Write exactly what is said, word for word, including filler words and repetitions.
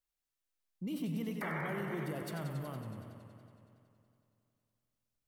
N'ihi gịnị ka mbara igwe ji acha anụnụ anụnụ?